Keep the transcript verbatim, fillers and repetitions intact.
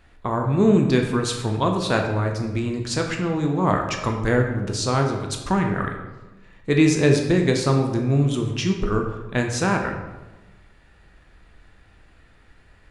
Our moon differs from other satellites in being exceptionally large compared with the size of its primary. It is as big as some of the moons of Jupiter and Saturn.